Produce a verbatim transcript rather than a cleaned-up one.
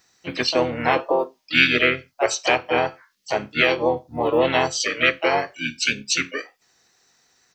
que son Napo, Tigre, Pastaza, Santiago, Morona, Cenepa y Chinchipe.